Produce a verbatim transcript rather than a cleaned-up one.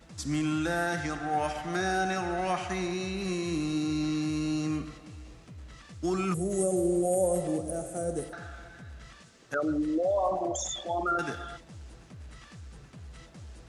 بسم الله الرحمن الرحيم قل هو الله أحد الله الصمد